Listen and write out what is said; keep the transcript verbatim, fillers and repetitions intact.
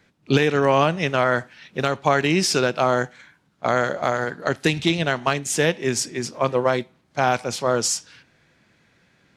later on in our in our parties, so that our our our, our thinking and our mindset is is on the right path as far as